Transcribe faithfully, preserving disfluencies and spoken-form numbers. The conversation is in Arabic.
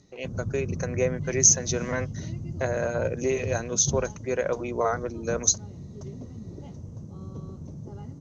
امبابي اللي كان جاي من باريس سان جيرمان، آه ليه يعني اسطوره كبيره قوي وعامل مست...